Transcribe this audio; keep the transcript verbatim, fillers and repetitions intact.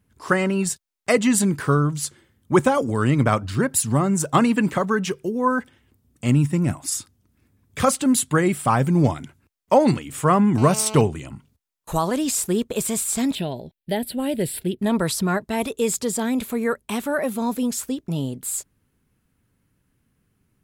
crannies, edges, and curves without worrying about drips, runs, uneven coverage, or anything else. Custom Spray five in one. Only from Rust-Oleum. Quality sleep is essential. That's why the Sleep Number Smart Bed is designed for your ever-evolving sleep needs.